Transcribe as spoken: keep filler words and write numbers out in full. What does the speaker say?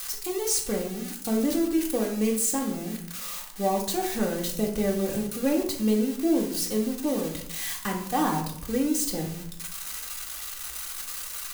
In the spring, a little before midsummer, Walter heard that there were a great many wolves in the wood, and that pleased him.